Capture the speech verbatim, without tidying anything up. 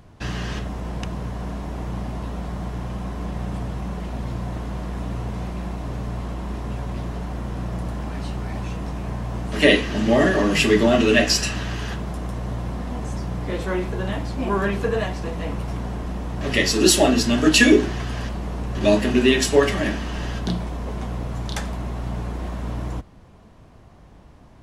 Okay, one more, or should we go on to the next? Next. You guys ready for the next? Yeah. We're ready for the next, I think. Okay, so this one is number two. Welcome to the Exploratorium.